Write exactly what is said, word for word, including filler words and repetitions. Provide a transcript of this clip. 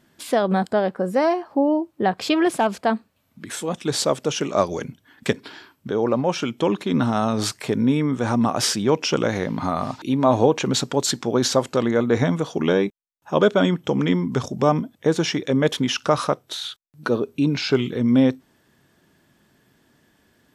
המסר מהפרק הזה הוא להקשיב לסבתא. בפרט לסבתא של ארוון. כן, בעולמו של טולקין, הזקנים והמעשיות שלהם, האימהות שמספרות סיפורי סבתא לילדיהם וכולי, הרבה פעמים תומנים בחובם איזושהי אמת נשכחת, גרעין של אמת.